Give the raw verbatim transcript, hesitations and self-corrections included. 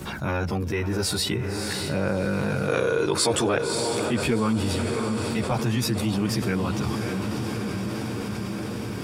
euh, donc des, des associés, euh, donc s'entourer et puis avoir une vision et partager cette vision avec ses collaborateurs.